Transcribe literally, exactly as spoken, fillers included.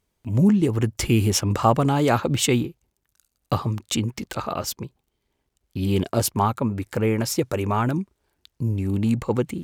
मूल्यवृद्धेः सम्भावनायाः विषये अहं चिन्तितः अस्मि, येन अस्माकं विक्रयणस्य परिमाणं न्यूनीभवति।